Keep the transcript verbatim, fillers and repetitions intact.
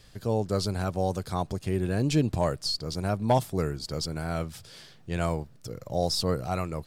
vehicle doesn't have all the complicated engine parts, doesn't have mufflers, doesn't have, you know, all sort. I don't know